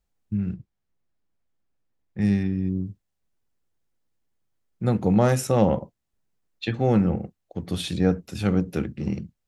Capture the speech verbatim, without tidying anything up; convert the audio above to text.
うん。えー、なんか前さ、地方のこと知り合って喋った時に、